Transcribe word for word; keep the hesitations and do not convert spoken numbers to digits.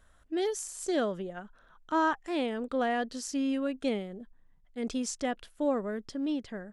"Miss Sylvia, I am glad to see you again," and he stepped forward to meet her.